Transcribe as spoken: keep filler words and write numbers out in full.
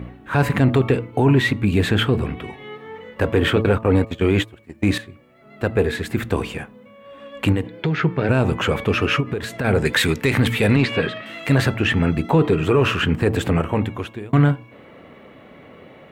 Χάθηκαν τότε όλες οι πηγές εσόδων του. Τα περισσότερα χρόνια της ζωής του στη Δύση τα πέρασε στη φτώχεια. Και είναι τόσο παράδοξο αυτός ο σούπερ στάρ δεξιοτέχνης πιανίστας και ένας από τους σημαντικότερους Ρώσους συνθέτες των αρχών του εικοστού αιώνα